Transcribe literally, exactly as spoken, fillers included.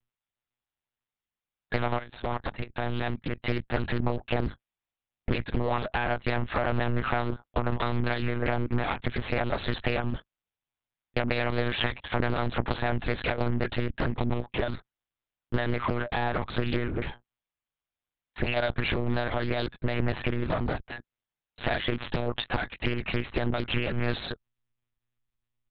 Den har varit svårt att hitta en lämplig titel till boken. Mitt mål är att jämföra människan och de andra djuren med artificiella system. Jag ber om ursäkt för den antropocentriska undertiteln på boken. Människor är också djur. Flera personer har hjälpt mig med skrivandet. Särskilt stort tack till Christian Balkenius.